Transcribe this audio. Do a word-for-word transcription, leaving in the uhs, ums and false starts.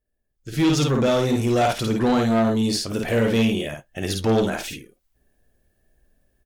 The fields of rebellion he left to the growing armies of the Paravania and his bull nephew.